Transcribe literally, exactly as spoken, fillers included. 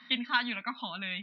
กินข้าวอยู่แล้วก็ขอเลย